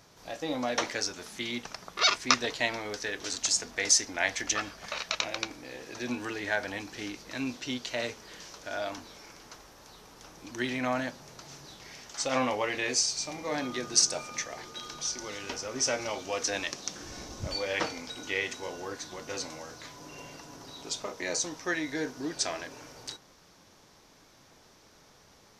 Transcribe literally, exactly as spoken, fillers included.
I think it might be because of the feed. The feed that came with it was just a basic nitrogen, and it didn't really have an N P K um, reading on it. So I don't know what it is. So I'm going to go ahead and give this stuff a try. See what it is. At least I know what's in it. That way I can gauge what works, what doesn't work. This puppy has some pretty good roots on it.